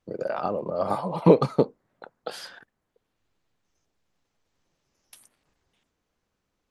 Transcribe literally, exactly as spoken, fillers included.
I don't know.